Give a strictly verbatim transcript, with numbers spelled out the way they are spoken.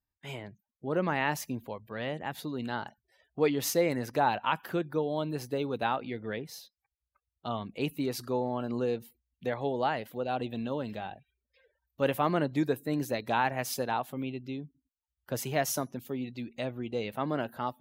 man, what am I asking for? Bread? Absolutely not. What you're saying is, God, I could go on this day without your grace. Um, atheists go on and live their whole life without even knowing God. But if I'm going to do the things that God has set out for me to do, because he has something for you to do every day, if I'm going to accomplish